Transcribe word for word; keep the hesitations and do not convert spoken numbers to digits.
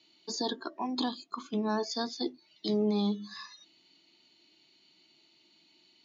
Cerca un trágico final se hace inevitable.